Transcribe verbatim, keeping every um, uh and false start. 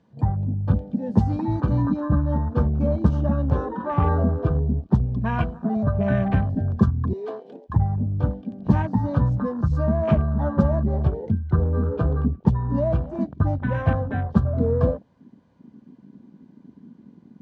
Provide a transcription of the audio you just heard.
to see the unification of all Africans. Has it been said already? Let it be done.